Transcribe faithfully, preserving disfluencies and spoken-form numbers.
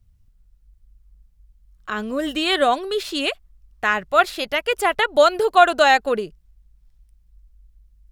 আঙুল দিয়ে রং মিশিয়ে তারপর সেটাকে চাটা বন্ধ করো দয়া করে।